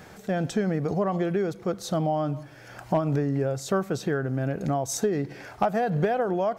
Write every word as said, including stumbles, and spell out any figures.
thin to me, but what I'm going to do is put some on on the uh, surface here in a minute, and I'll see. I've had better luck